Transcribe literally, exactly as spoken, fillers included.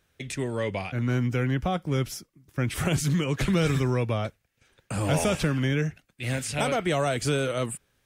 to a robot. And then during the apocalypse, French fries and milk come out of the robot. Oh. I saw Terminator. Yeah, that's how that it, might be all right because uh,